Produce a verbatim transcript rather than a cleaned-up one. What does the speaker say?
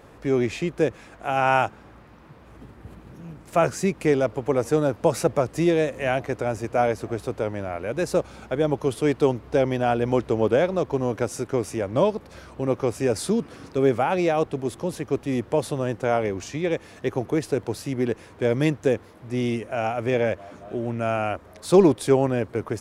più riuscite a far sì che la popolazione possa partire e anche transitare su questo terminale. Adesso abbiamo costruito un terminale molto moderno con una corsia nord, una corsia sud, dove vari autobus consecutivi possono entrare e uscire, e con questo è possibile veramente di uh, avere una soluzione per questi